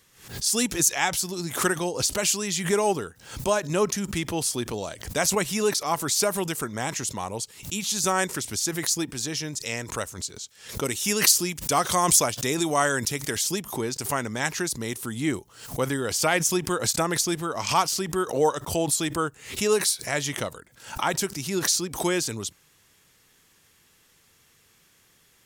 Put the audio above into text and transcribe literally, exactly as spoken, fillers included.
Sleep is absolutely critical, especially as you get older, but no two people sleep alike. That's why Helix offers several different mattress models, each designed for specific sleep positions and preferences. Go to helix sleep dot com slash daily wire and take their sleep quiz to find a mattress made for you. Whether you're a side sleeper, a stomach sleeper, a hot sleeper, or a cold sleeper, Helix has you covered. I took the Helix sleep quiz and was